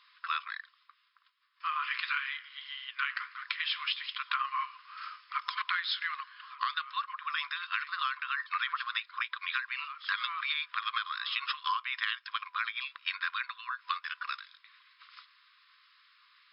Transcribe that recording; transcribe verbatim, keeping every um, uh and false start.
歴代内閣が継承してきた談話を交代するようなことだ。அந்த போர் முடிவடைந்து அடுத்த ஆண்டுகள் நிறைவடைவதை குறிக்கும் நிகழ்வில் தன்னுரையை பிரதமர் ஷின்சோ ஆபே தயாரித்து வரும் வேளையில் இந்த வேண்டுகோள் வந்திருக்கிறது.